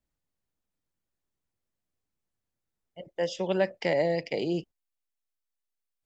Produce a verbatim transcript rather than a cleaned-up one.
انت شغلك ك- كايه؟